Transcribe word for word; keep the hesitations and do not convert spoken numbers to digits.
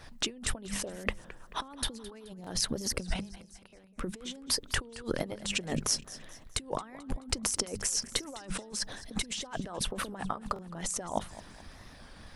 June twenty-third. Hans was awaiting us with his companions, carrying provisions, tools, and instruments. Two iron-pointed sticks, two rifles, and two shot belts were for my uncle and myself.